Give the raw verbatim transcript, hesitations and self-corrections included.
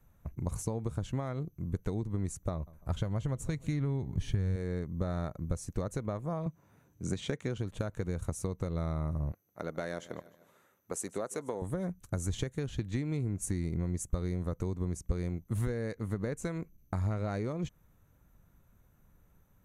מחסור בחשמל בטעות במספר. עכשיו, מה שמצחיק כאילו שבסיטואציה בעבר זה שקר של צ'אק כדי לחסות על, ה... על הבעיה שלו. בסיטואציה בהווה, אז זה שקר שג'ימי המציא עם המספרים והטעות במספרים, ו... ובעצם הרעיון